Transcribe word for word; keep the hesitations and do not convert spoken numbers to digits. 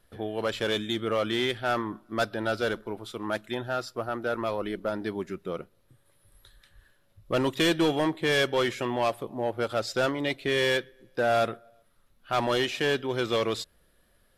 حقوق بشر لیبرالی هم مد نظر پروفسور مکلین هست و هم در مقاله بنده وجود داره. و نکته دوم که با ایشون موافق هستم اینه که در همایش دو هزار و سه